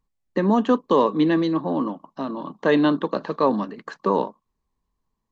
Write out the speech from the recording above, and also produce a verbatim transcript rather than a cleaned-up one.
で、もうちょっと南の方の、あの、台南とか高雄まで行くと、